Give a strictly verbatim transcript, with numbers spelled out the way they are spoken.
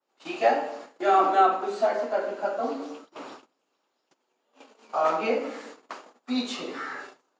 ठीक है, यहाँ मैं आपको इस साइड से कर दिखाता हूँ, आगे पीछे